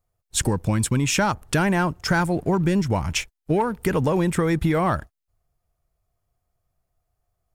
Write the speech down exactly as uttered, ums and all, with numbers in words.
Score points when you shop, dine out, travel, or binge watch. Or get a low intro A P R.